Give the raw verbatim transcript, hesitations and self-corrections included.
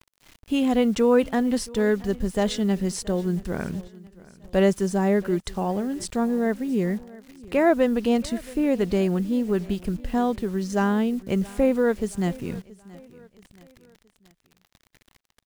He had enjoyed undisturbed the possession of his stolen throne, but as desire grew taller and stronger every year, Garabin began to fear the day when he would be compelled to resign in favor of his nephew.